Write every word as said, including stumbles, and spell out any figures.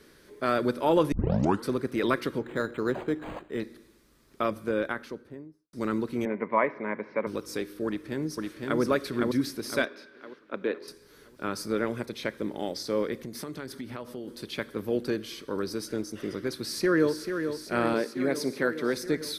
Uh, with all of the, to look at the electrical characteristics it, of the actual pins. When I'm looking at a device and I have a set of, let's say, forty pins, forty pins I would like to reduce the set a bit uh, so that I don't have to check them all. So it can sometimes be helpful to check the voltage or resistance and things like this. With serial, serial, uh, you have some characteristics